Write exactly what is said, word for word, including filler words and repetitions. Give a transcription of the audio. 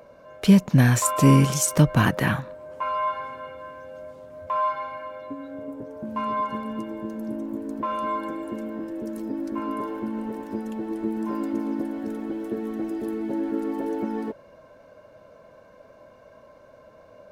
piętnastego listopada.